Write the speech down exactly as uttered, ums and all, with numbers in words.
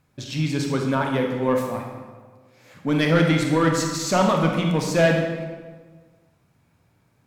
Jesus was not yet glorified. When they heard these words, some of the people said,